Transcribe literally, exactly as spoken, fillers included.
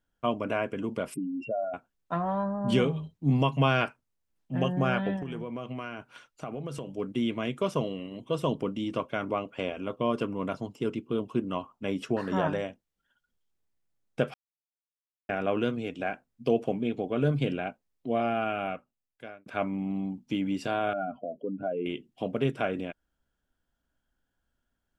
เข้ามาได้เป็นรูปแบบฟรีใช่อ๋อเยอะมากอืๆมากๆผมพูดเลยว่ามมากๆถามว่ามันส่งผลดีไหมก็ส่งก็ส่งผลดีต่อการวางแผนแล้วก็จำนวนนักท่องเที่ยวที่เพิ่มขึ้นเนาะในช่วงระยะแรค่ะกแต่อ่าเราเริ่มเห็นแล้วตัวผมเองผมก็เริ่มเห็นแล้วว่าการทำฟรีวีซ่าของคนไทยของประเทศไทยเนี่ย